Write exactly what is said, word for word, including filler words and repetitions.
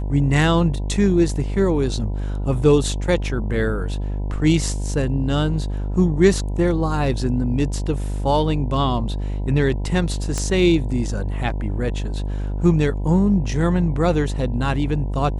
Renowned, too, is the heroism of those stretcher-bearers, priests and nuns who risked their lives in the midst of falling bombs in their attempts to save these unhappy wretches, whom their own German brothers had not even thought